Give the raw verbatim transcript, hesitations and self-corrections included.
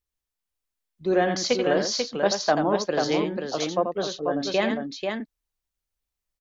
Durant segles va estar molt present als pobles valencians.